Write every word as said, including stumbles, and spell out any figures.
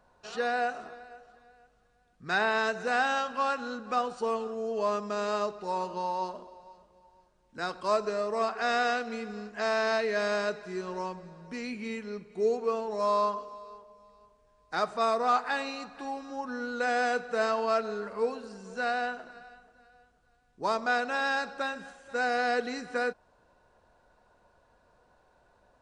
ما زاغ البصر وما طغى لقد رأى من آيات ربه الكبرى أفرأيتم اللات والعزى ومناة الثالثة